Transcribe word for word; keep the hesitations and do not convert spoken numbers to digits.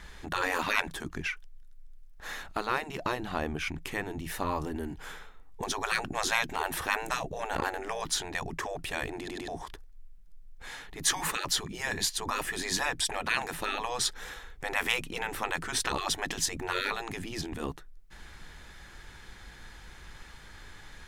daher heimtückisch. Allein die Einheimischen kennen die Fahrrinnen, und so gelangt nur selten ein Fremder ohne einen Lotsen der Utopia in die Bucht. Die Zufahrt zu ihr ist sogar für sie selbst nur dann gefahrlos, wenn der Weg ihnen von der Küste aus mittels Signalen gewiesen wird.